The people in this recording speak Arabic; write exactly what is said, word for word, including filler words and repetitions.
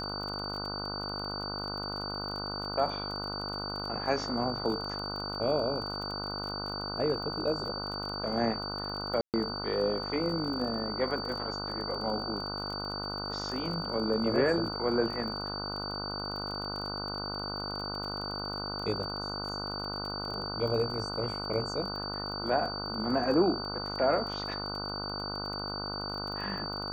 صح. انا حاسس ان هو الحوت. اه اه ايوه الحوت الازرق. تمام. طيب آه، فين آه، جبل ايفرست بيبقى موجود؟ الصين ولا نيبال فرنسا. ولا الهند؟ ايه ده؟ جبل ايفرست ده مش في فرنسا؟ لا، ما نقلوه، ما تعرفش.